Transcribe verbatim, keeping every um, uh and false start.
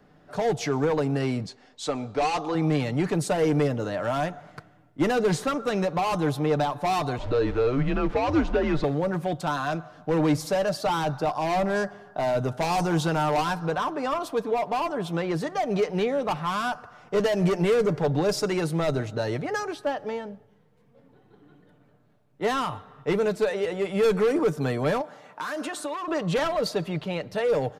Culture really needs some godly men. You can say amen to that, right? You know, there's something that bothers me about Father's Day, though. You know, Father's Day is a wonderful time where we set aside to honor uh, the fathers in our life. But I'll be honest with you, what bothers me is it doesn't get near the hype. It doesn't get near the publicity as Mother's Day. Have you noticed that, men? Yeah, even if it's a, you, you agree with me. Well, I'm just a little bit jealous, if you can't tell,